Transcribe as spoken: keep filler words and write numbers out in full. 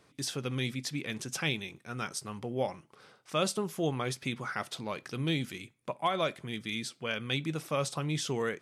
is for the movie to be entertaining, and that's number one. First and foremost, people have to like the movie, but I like movies where maybe the first time you saw it,